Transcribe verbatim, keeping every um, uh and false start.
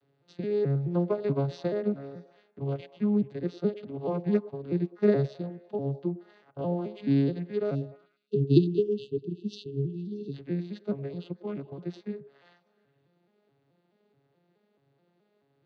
Se ele não vai levar a sério, eu acho que o interessante do hobby é quando ele cresce a um ponto aonde ele vira ele sua profissão. E às vezes também isso pode acontecer.